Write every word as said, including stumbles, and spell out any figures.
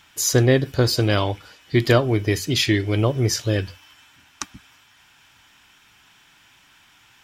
Senedd personnel who dealt with this issue were not misled.